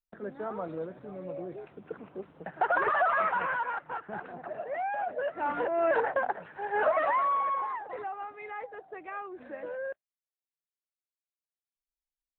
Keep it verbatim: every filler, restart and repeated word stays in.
לשם, אני הולך עם המדריך. חמוד. אני לא מאמינה את הצגה הוא עושה.